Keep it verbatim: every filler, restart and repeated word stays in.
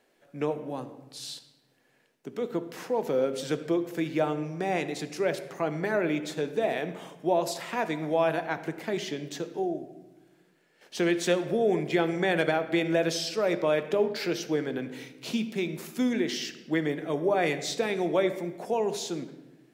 Not once. The book of Proverbs is a book for young men. It's addressed primarily to them whilst having wider application to all. So it's uh, warned young men about being led astray by adulterous women and keeping foolish women away and staying away from quarrelsome